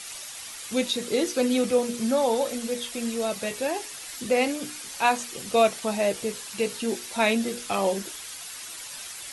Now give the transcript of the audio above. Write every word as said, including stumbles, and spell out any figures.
which it is, when you don't know in which thing you are better, then ask God for help, that, that you find it out.